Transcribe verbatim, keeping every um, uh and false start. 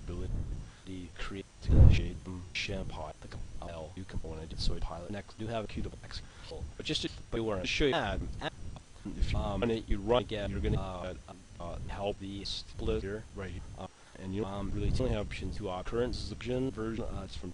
ability create shade shampoo the compile you component so pilot next do have a queue to execute. But just to be aware, show you add if you um it, you run again you're gonna uh, uh, help the split here right uh, and you um really only have option to uh, current version version uh, it's from